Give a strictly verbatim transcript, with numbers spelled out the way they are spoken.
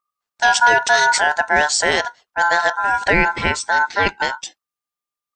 "There's no danger," the Bureau said, when they had moved their in-house non-pigment.